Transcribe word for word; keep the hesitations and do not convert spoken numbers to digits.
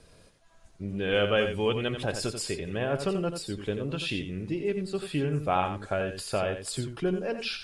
Dabei wurden im Pleistozän mehr als hundert Zyklen unterschieden, die ebenso vielen Warm-Kalt-Zeit-Zyklen entsprechen.